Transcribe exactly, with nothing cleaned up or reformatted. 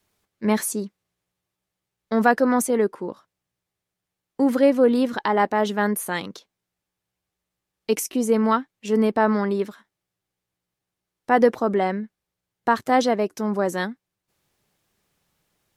Merci. On va commencer le cours. Ouvrez vos livres à la page vingt-cinq. Excusez-moi, je n'ai pas mon livre. Pas de problème. Partage avec ton voisin.